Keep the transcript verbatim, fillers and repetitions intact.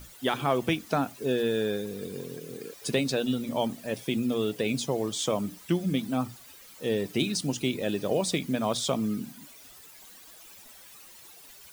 Jeg har jo bedt dig øh, til dagens anledning om at finde noget dancehall, som du mener øh, dels måske er lidt overset, men også som